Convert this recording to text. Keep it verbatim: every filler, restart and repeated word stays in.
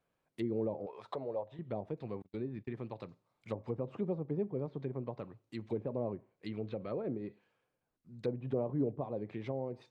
Et on leur on comme on leur dit: «Bah, en fait, on va vous donner des téléphones portables. Genre, vous pouvez faire tout ce que vous faites sur P C, vous pouvez le faire sur téléphone portable et vous pouvez le faire dans la rue» et ils vont dire: «Bah, ouais, mais d'habitude dans la rue, on parle avec les gens et